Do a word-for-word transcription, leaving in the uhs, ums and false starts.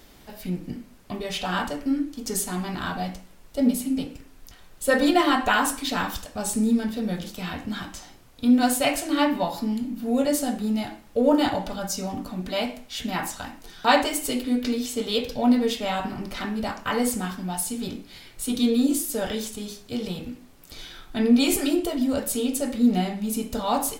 erfinden. Und wir starteten die Zusammenarbeit der Missing Link. Sabine hat das geschafft, was niemand für möglich gehalten hat. In nur sechseinhalb Wochen wurde Sabine ohne Operation komplett schmerzfrei. Heute ist sie glücklich, sie lebt ohne Beschwerden und kann wieder alles machen, was sie will. Sie genießt so richtig ihr Leben. Und in diesem Interview erzählt Sabine, wie sie trotz